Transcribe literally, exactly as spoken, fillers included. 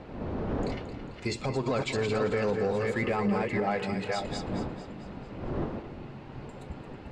These public lectures are available for free download through iTunes.